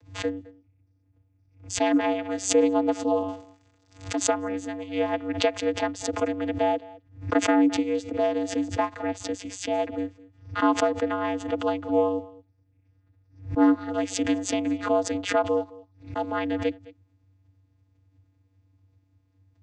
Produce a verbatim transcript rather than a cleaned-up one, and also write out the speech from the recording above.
Sam Ryan was sitting on the floor. For some reason, he had rejected attempts to put him in a bed, preferring to use the bed as his backrest as he stared with half-open eyes at a blank wall. Well, at least he didn't seem to be causing trouble. Not mine a bit.